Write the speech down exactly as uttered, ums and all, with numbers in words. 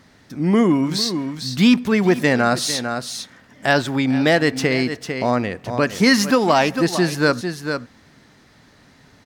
moves, moves deeply, deeply within, us within us as we, as meditate, we meditate on it. On but his, it. His delight, this, delight is the, this is the